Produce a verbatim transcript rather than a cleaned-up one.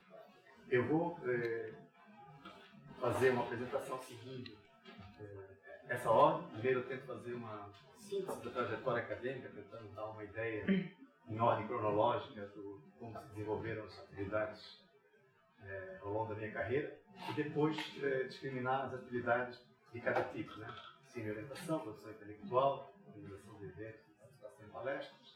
Eu vou é, fazer uma apresentação seguindo é, essa ordem. Primeiro eu tento fazer uma síntese da trajetória acadêmica, tentando dar uma ideia em ordem cronológica do como se desenvolveram as atividades é, ao longo da minha carreira, e depois é, discriminar as atividades de cada tipo, né? Sim, orientação, produção intelectual, organização de eventos, participação em palestras,